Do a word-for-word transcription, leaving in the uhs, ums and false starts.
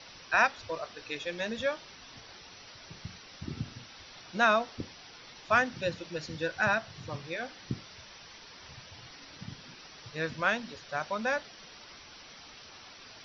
Apps or Application Manager. Now find Facebook Messenger app from here. Here's mine, just tap on that.